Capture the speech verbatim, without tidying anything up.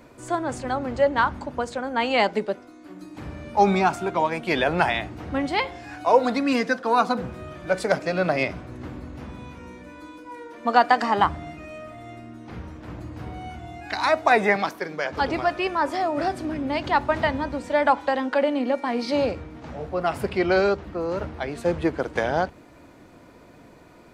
सण असणं म्हणजे नाक खुपसणं नाहीये अधिपत. अहो मी असलं कवा काही केलेलं नाही. म्हणजे अहो म्हणजे मी ह्याच्यात कवा असं लक्ष घातलेलं नाहीये. मग आता घाला. काय पाहिजे मास्तरीनबाई? अधिपती माझं एवढंच म्हणणं आहे की आपण त्यांना दुसऱ्या डॉक्टरांकडे नेलं पाहिजे. पण असं केलं तर आई साहेब जे करतात